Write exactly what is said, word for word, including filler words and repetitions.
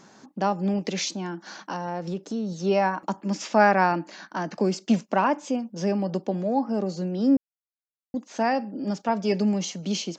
Да, внутрішня, е, в якій є атмосфера е, такої співпраці, взаємодопомоги, розуміння. Це насправді я думаю, що більшість